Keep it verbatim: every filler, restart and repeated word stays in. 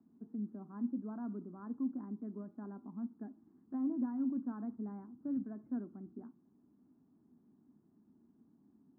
सिंह चौहान के द्वारा बुधवार को कैंटर गौशाला पहुंचकर पहले गायों को चारा खिलाया, फिर वृक्षारोपण किया।